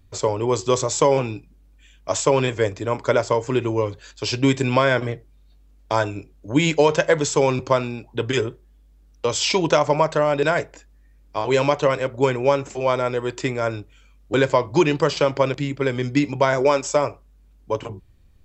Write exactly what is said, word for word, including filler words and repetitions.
sound. It was just a sound, a sound event, you know, because that's how fully the world. So she do it in Miami, and we out of every sound on the bill, just shoot off a Matterhorn the night. And we and Matterhorn up going one for one and everything, and we left a good impression upon the people, and we beat me by one song. But